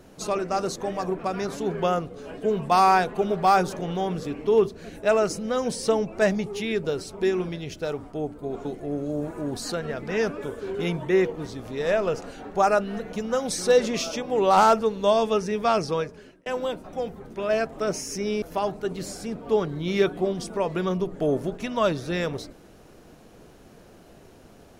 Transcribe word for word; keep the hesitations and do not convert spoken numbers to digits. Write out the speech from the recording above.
Consolidadas como agrupamentos urbanos, com bairro, como bairros com nomes e tudo, elas não são permitidas pelo Ministério Público o, o, o saneamento em becos e vielas para que não seja estimulado novas invasões. É uma completa, assim, falta de sintonia com os problemas do povo. O que nós vemos